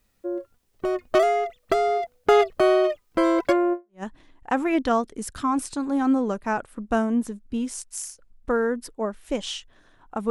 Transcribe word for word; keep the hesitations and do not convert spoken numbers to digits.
Every adult is constantly on the lookout for bones of beasts, birds, or fish, of